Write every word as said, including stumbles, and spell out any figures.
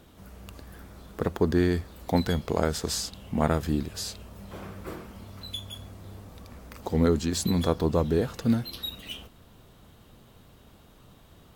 para poder contemplar essas maravilhas. Como eu disse, não está todo aberto, né?